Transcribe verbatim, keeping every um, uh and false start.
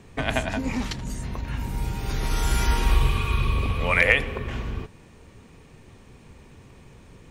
俺